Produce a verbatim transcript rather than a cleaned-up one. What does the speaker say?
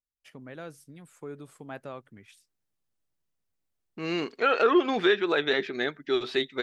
Acho que o melhorzinho foi o do Fullmetal Alchemist. Hum, eu, eu não vejo live action mesmo, porque eu sei que vai